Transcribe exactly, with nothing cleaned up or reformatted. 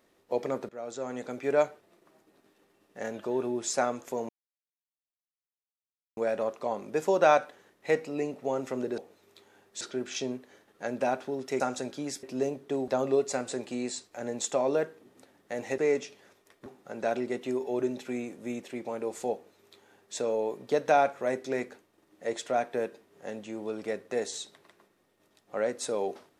Open up the browser on your computer and go to sam firmware dot com. Before that, hit link one from the description, and that will take Samsung Keys. Link to download Samsung Keys and install it, and hit page, and that will get you Odin three v three point oh four. So get that, right click, extract it, and you will get this. Alright, so